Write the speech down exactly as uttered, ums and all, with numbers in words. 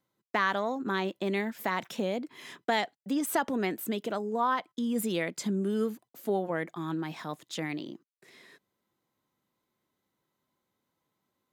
battle my inner fat kid, but these supplements make it a lot easier to move forward on my health journey.